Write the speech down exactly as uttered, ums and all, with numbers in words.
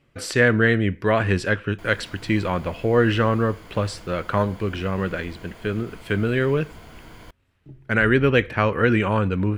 Sam Raimi brought his expertise on the horror genre plus the comic book genre that he's been familiar with. And I really liked how early on the movie